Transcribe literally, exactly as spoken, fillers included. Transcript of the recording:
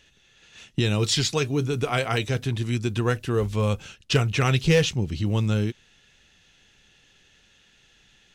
You know, it's just like with the, I, I got to interview the director of uh, John, Johnny Cash movie. He won the